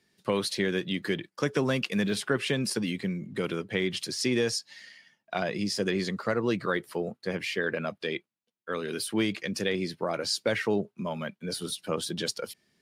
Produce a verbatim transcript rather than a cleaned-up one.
post here that you could click the link in the description so that you can go to the page to see this. Uh, he said that he's incredibly grateful to have shared an update earlier this week, and today he's brought a special moment, and this was posted just a